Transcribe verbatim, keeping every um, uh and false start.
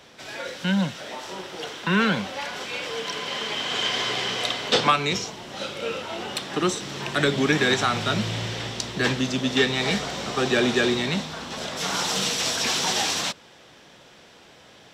Hmm. Hmm. Manis. Terus ada gurih dari santan dan biji-bijiannya nih atau jali-jalinya nih.